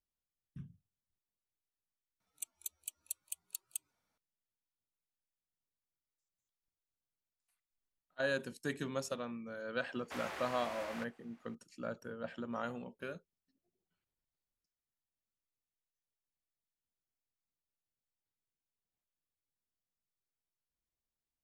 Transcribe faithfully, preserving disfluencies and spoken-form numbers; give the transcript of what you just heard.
أي تفتكر مثلا رحلة طلعتها أو أماكن كنت طلعت رحلة معاهم أو كده؟